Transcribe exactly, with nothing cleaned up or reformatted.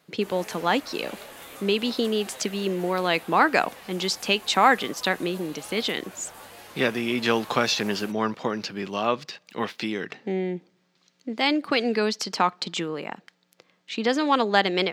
people to like you. Maybe he needs to be more like Margot and just take charge and start making decisions. Yeah, the age-old question, is it more important to be loved or feared? Mm. Then Quentin goes to talk to Julia. She doesn't want to let him in at